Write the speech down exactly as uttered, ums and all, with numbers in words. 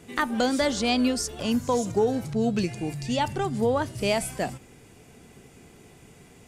A banda Gênios empolgou o público, que aprovou a festa.